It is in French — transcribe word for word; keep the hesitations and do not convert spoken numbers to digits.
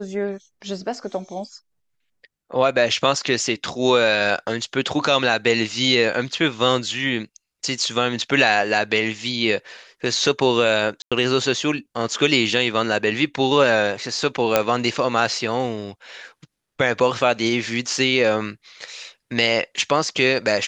yeux. Je sais pas ce que t'en penses. Ouais, ben, je pense que c'est trop, euh, un petit peu trop comme la belle vie, euh, un petit peu vendu. Tu sais, tu vends un petit peu la, la belle vie. euh, c'est ça pour, euh, sur les réseaux sociaux, en tout cas, les gens, ils vendent la belle vie pour, euh, c'est ça pour euh, vendre des formations ou peu importe, faire des vues, tu sais. euh, mais je pense que, ben, je